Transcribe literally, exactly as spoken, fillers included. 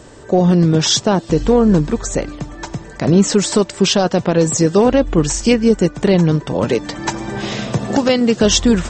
kohën më shtatë tetor në Bruksel. Ka nisur sot fushata parezgjedhore për zgjedhjet e tre nëntorit. Kuvendi ka shtyr